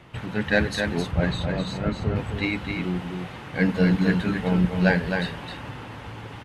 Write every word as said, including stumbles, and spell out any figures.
Through the telescope, I saw a circle of deep blue and the little round planet.